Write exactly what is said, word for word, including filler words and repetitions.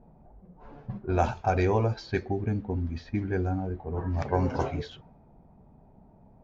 Las areolas se cubren con visible lana de color marrón rojizo.